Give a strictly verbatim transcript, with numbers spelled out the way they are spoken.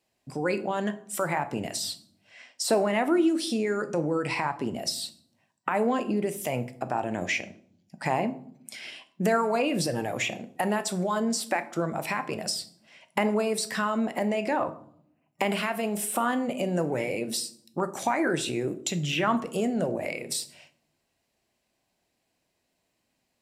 Great one for happiness. So whenever you hear the word happiness, I want you to think about an ocean, okay? There are waves in an ocean, and that's one spectrum of happiness. And waves come and they go. And having fun in the waves requires you to jump in the waves.